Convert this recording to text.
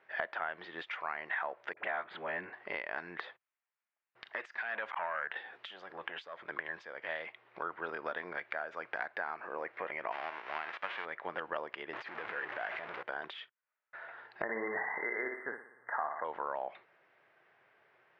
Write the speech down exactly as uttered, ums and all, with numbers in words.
at times you just try and help the Cavs win, and it's kind of hard to just, like, look yourself in the mirror and say, like, hey, we're really letting, like, guys like that down who are, like, putting it all on the line, especially, like, when they're relegated to the very back end of the bench. I mean, it's just tough overall.